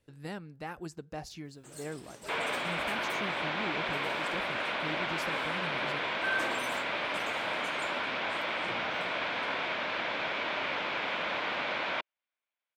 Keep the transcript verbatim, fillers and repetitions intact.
for them, that was the best years of their life. And if that's true for you, okay, what was different? Maybe just like Brandon was like,